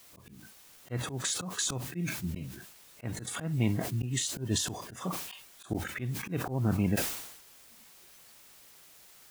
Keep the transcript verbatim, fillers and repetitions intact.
Det tog straks opp vilten min, hentet frem min nystrødde sorte frakk, tok pyntelig på meg mine